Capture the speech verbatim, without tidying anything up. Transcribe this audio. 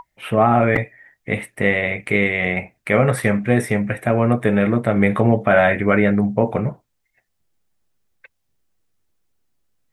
suave, este, que, que bueno, siempre, siempre está bueno tenerlo también como para ir variando un poco, ¿no?